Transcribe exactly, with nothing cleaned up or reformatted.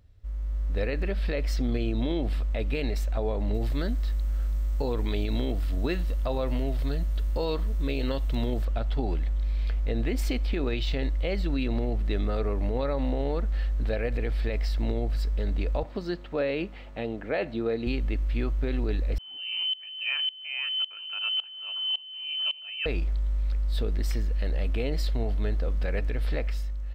The red reflex may move against our movement, or may move with our movement, or may not move at all. In this situation, as we move the mirror more and more, the red reflex moves in the opposite way, and gradually the pupil will away. So this is an against movement of the red reflex.